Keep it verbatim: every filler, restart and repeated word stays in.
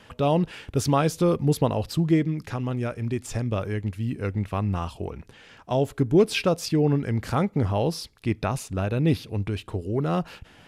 Lockdown. Das meiste, muss man auch zugeben, kann man ja im Dezember irgendwie irgendwann nachholen. Auf Geburtsstationen im Krankenhaus geht das leider nicht und durch Corona